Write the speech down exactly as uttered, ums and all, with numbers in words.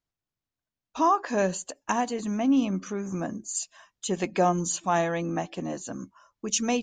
Parkhurst added many improvements to the gun's firing mechanism which made